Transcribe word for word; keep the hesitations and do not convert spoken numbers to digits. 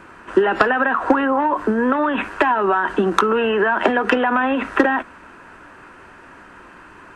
La palabra juego no estaba incluida en lo que la maestra